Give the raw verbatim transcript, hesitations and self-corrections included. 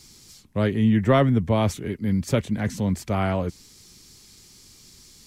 right? And you're driving the bus in such an excellent style.